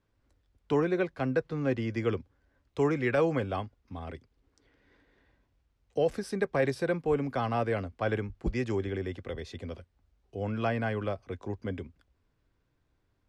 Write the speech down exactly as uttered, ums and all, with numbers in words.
തൊഴിലുകൾ കണ്ടെത്തുന്ന രീതികളും തൊഴിലിടവുമെല്ലാം മാറി. ഓഫീസിന്റെ പരിസരം പോലും കാണാതെയാണ് പലരും പുതിയ ജോലികളിലേക്ക് പ്രവേശിക്കുന്നത്. ഓൺലൈനായുള്ള റിക്രൂട്ട്മെന്റും